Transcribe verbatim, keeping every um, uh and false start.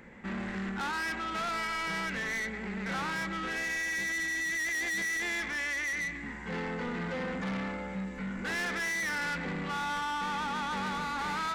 I'm learning, I'm leaving, living and loving.